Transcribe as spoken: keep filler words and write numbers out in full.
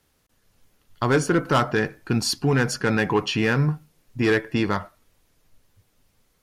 Aveți dreptate când spuneți că negociem directiva.